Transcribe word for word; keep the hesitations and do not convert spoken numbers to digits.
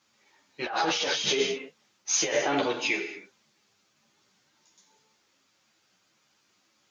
La rechercher, c'est atteindre Dieu.